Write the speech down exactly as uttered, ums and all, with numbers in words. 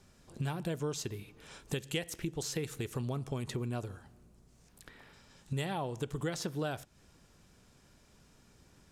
not diversity, that gets people safely from one point to another. Now, the progressive left